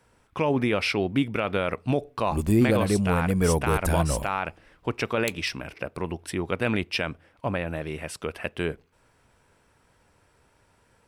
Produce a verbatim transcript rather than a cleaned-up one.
Claudia Show, Big Brother, Mokka, Megastar, Star, Basztár, hogy csak a legismertebb produkciókat említsem, amely a nevéhez köthető.